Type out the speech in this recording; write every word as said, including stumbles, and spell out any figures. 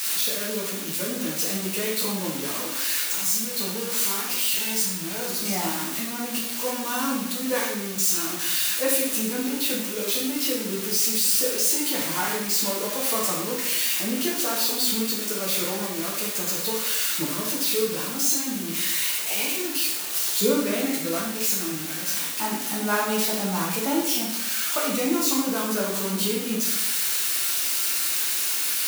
Als je eigenlijk op een event bent en je kijkt rondom jou, dan zie je toch ook vaak grijze muizen ja. En dan denk ik, kom aan, doe daar niets aan. Effectief, een beetje blush, een beetje depressief, steek je haar in die smol op of wat dan ook. En ik heb daar soms moeite met dat als je rondom jou kijkt, dat er toch nog altijd veel dames zijn die eigenlijk te weinig belang hechten aan hun uiterlijk. En, en waarom heeft dat te maken, denk je? Goh, ik denk dat sommige dames daar ook gewoon geen niet.